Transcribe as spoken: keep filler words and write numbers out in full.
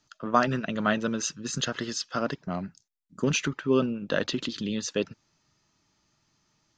war ihnen ein gemeinsames wissenschaftliches Paradigma, Grundstrukturen der alltäglichen Lebenswelt